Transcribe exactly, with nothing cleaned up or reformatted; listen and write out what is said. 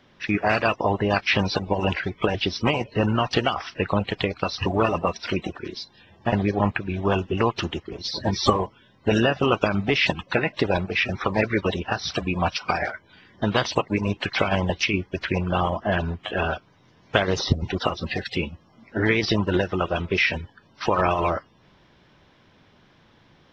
If you add up all the actions and voluntary pledges made, they're not enough. They're going to take us to well above three degrees. And we want to be well below two degrees. And so the level of ambition, collective ambition from everybody has to be much higher. And that's what we need to try and achieve between now and uh, Paris in two thousand fifteen, raising the level of ambition for our